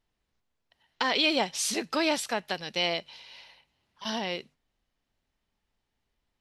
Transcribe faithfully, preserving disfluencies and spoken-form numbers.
あ、いやいや、すっごい安かったので、はい。